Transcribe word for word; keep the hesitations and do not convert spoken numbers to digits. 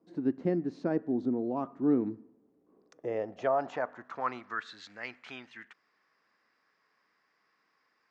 to the ten disciples in a locked room, and John chapter twenty, verses nineteen through twenty.